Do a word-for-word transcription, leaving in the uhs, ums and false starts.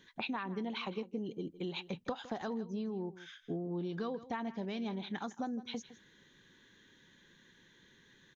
احنا عندنا الحاجات ال- ال- ال- التحفه قوي دي و- والجو بتاعنا كمان، يعني احنا اصلا تحس